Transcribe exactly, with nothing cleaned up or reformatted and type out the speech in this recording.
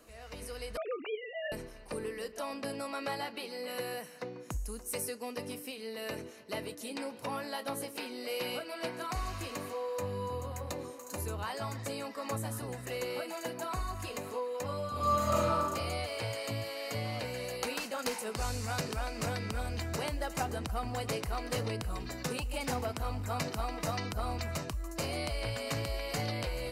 Isolé dans coule le temps de nos mains malhabiles. Toutes ces secondes qui filent, la vie qui nous prend là dans ses filets. Prenons le temps qu'il faut, tout se ralentit, on commence à souffler. Prenons le temps qu'il faut. Hey. We don't need to run, run, run, run, run. When the problem come, when they come, they will come. We can overcome, come, come, come, come. Hey.